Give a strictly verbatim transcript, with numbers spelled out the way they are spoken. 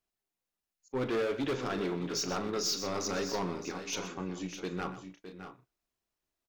Vor der Wiedervereinigung des Landes war Saigon die Hauptstadt von Südvietnam.